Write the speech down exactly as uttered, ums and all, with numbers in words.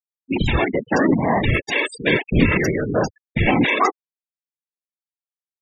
Be sure to turn head, switch interior look, and